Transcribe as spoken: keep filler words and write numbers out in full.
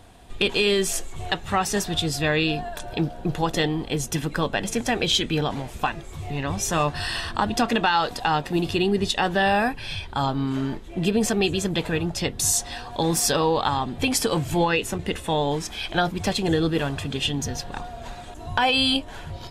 It is a process which is very important, it's difficult, but at the same time it should be a lot more fun, you know. So I'll be talking about uh, communicating with each other, um, giving some maybe some decorating tips, also um, things to avoid, some pitfalls, and I'll be touching a little bit on traditions as well. I